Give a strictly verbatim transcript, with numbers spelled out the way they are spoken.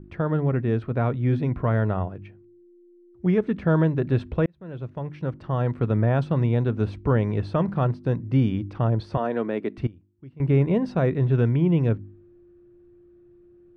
determine what it is without using prior knowledge. We have determined that displacement as a function of time for the mass on the end of the spring is some constant d times sine omega t. We can gain insight into the meaning of